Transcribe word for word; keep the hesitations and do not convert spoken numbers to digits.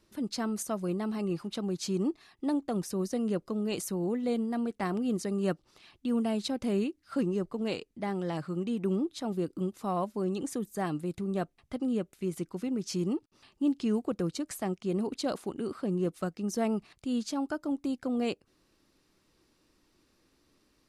phần trăm so với năm hai nghìn không trăm mười chín, nâng tổng số doanh nghiệp công nghệ số lên năm mươi tám nghìn doanh nghiệp. Điều này cho thấy khởi nghiệp công nghệ đang là hướng đi đúng trong việc ứng phó với những sụt giảm về thu nhập, thất nghiệp vì dịch covid mười chín. Nghiên cứu của Tổ chức Sáng kiến hỗ trợ phụ nữ khởi nghiệp và kinh doanh thì trong các công ty công nghệ,